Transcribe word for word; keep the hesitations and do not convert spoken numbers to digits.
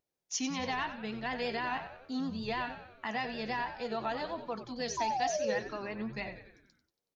Txinera, bengalera, hindia, arabiera edo galego-portugesa ikasi beharko genuke.